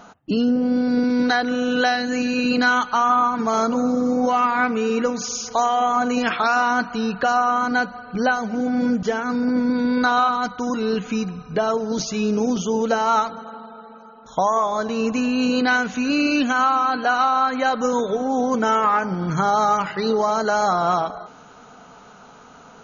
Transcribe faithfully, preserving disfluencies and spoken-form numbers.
إن الذين آمنوا وعملوا الصالحات كانت لهم جنات الفردوس نزلا خالدين فيها لا يبغون عنها حولا